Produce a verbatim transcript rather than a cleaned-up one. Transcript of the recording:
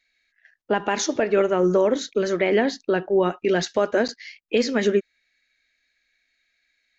La part superior del dors, les orelles, la cua i les potes és majoritàriament blanca.